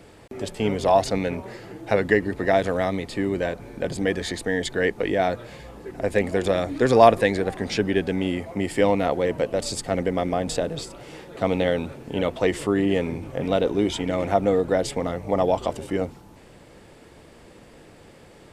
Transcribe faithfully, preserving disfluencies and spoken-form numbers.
This team is awesome and have a great group of guys around me too that, that has made this experience great. But yeah, I think there's a there's a lot of things that have contributed to me me feeling that way, but that's just kind of been my mindset, is come in there and, you know, play free and, and let it loose, you know, and have no regrets when I when I walk off the field.